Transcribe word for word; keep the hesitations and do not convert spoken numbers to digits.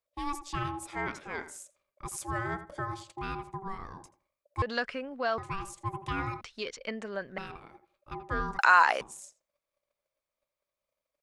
He was James Harthouse, a suave, polished man of the world, good-looking, well-dressed with a gallant yet indolent manner and bold eyes.